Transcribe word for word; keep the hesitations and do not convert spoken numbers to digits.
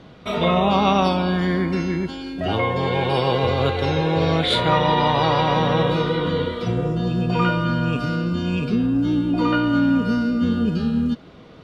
儿落多少？